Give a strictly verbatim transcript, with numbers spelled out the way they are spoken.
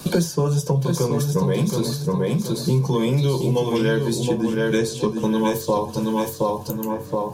Pessoas estão tocando Pessoas instrumentos, estão tocando instrumentos, incluindo uma mulher vestida de preto tocando uma flauta, numa flauta, numa flauta.